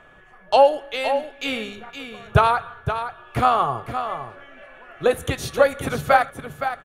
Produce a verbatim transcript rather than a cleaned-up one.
O N E dot com. Let's get straight to the fact, to the fact.